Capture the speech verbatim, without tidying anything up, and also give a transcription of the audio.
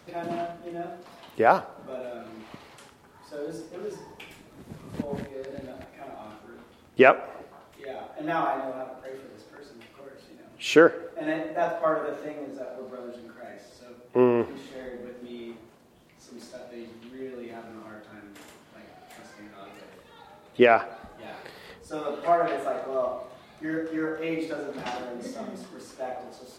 kind of, you know. Yeah. But um, so it was it was all good and uh, kind of awkward. Yep. Yeah, and now I know how to pray for this person, of course, you know. Sure. And it, that's part of the thing is that we're brothers in Christ. So mm. he shared with me some stuff that he's really having a hard time, like, trusting God with. Yeah. Yeah. So part of it's like, well, your your age doesn't matter in some respect. It's just